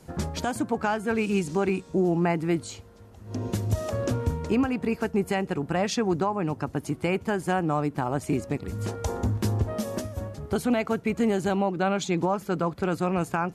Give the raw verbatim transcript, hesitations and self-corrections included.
Šta su pokazali izbori u Medveđi? Ima li prihvatni centar u Preševu dovoljno kapaciteta za novi talas izbeglica? To su neka od pitanja za mog današnjeg gosta, doktora Zorana Stankovića.